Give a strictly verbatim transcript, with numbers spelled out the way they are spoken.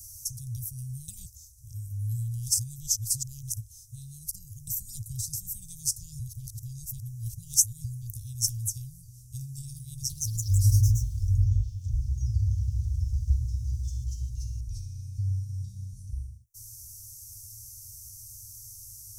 something different in here. Anyway, very nice. And wie schnitzt sich da bis da. Hier nimmst du. Any further questions, feel free to give us a call. Mich weiß bis morgen, vielleicht nur ich meist learn more about the A Designs hammer and the other A Designs.